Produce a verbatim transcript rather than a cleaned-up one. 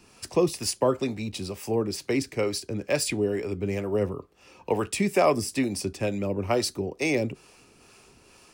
It's close to the sparkling beaches of Florida's Space Coast and the estuary of the Banana River. Over two thousand students attend Melbourne High School, and